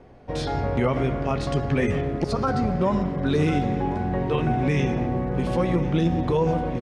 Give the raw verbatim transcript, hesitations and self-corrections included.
You have a part to play. So that you don't blame, don't blame. Before you blame God,